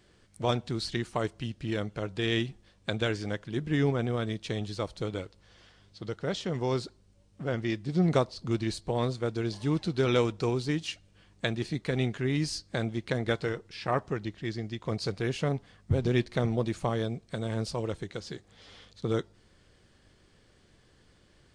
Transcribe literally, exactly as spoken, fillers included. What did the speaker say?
one, two, three, five ppm per day, and there is an equilibrium, and no any changes after that. So the question was, when we didn't get good response, whether it's due to the low dosage, and if we can increase and we can get a sharper decrease in deconcentration, whether it can modify and, and enhance our efficacy. So the